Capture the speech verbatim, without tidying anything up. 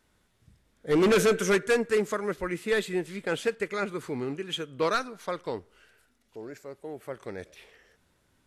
En mil novecentos oitenta, informes policiais identifican sete clans do fume, un deles é Dorado Falcón, con Luis Falcón Falconetti.